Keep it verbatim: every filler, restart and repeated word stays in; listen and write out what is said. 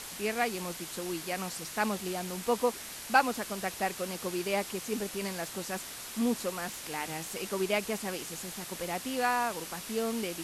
tierra y hemos dicho, uy, ya nos estamos liando un poco, vamos a contactar con Ecovidea, que siempre tienen las cosas mucho más claras. Ecovidea, ya sabéis, es esa cooperativa, agrupación de